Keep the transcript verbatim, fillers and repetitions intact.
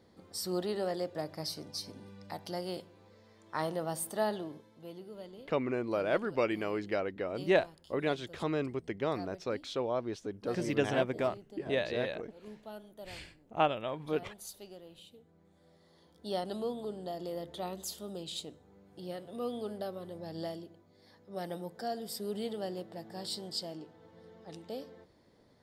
సూర్యుని వలె ప్రకాశించింది. అట్లాగే ఆయన వస్త్రాలు వెలుగు వలె. Coming in, let everybody know he's got a gun. Yeah. Or not just come in with the gun. That's like so obvious that doesn't. Because he doesn't have, have a gun. Yeah, yeah, exactly. Yeah. I don't know, but transfiguration. ఈ అనుభవం గుండా లేదా transformation, ఈ అనుభవం గుండా మనం వెళ్ళాలి. మన ముఖాలు సూర్యుని వలె ప్రకాశించాలి అంటే